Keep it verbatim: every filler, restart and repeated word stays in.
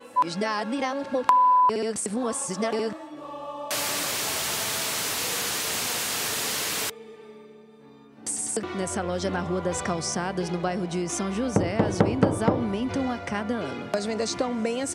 Nessa loja na Rua das Calçadas, no bairro de São José, as vendas aumentam a cada ano. As vendas estão bem